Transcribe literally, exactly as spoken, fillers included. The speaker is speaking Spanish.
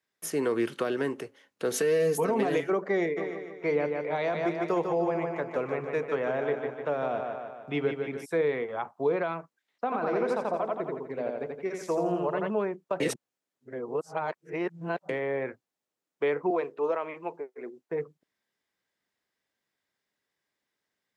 sino virtualmente. Entonces, Bueno, me también es... alegro que, que ya hayas visto jóvenes que actualmente todavía les gusta divertirse afuera. O sea, me alegro de esa parte porque la verdad es que son, ahora mismo es para es- ver, ver juventud ahora mismo que le guste